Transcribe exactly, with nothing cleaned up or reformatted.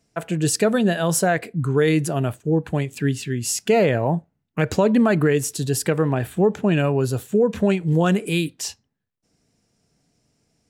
After discovering that L S A C grades on a four point three three scale, I plugged in my grades to discover my four point oh was a four point one eight.